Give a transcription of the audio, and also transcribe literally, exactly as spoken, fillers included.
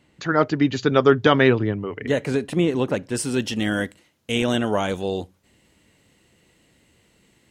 turn out to be just another dumb alien movie. Yeah, because to me it looked like this is a generic alien arrival